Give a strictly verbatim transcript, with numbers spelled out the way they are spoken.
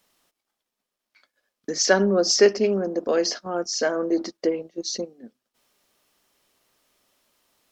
The sun was setting when the boy's heart sounded a danger signal.